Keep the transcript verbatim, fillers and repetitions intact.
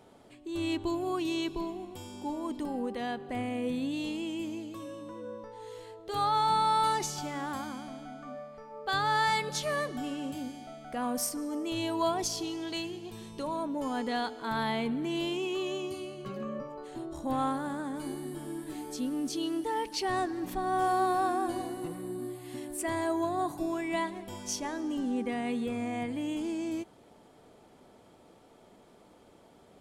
一步一步孤独的背影，多想伴着你，告诉你我心里多么的爱你。花静静地绽放，在我忽然想你的夜里。